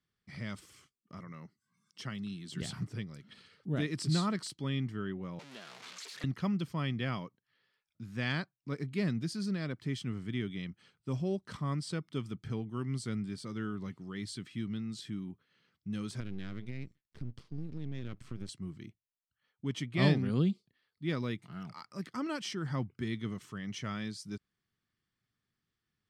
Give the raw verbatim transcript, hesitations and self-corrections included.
half, I don't know, Chinese or yeah. something. Like, right. It's, it's not explained very well. No. And come to find out that, like, again, this is an adaptation of a video game. The whole concept of the pilgrims and this other like race of humans who knows how to navigate, completely made up for this movie. Which again, oh really? Yeah, like, wow. I, like I'm not sure how big of a franchise this.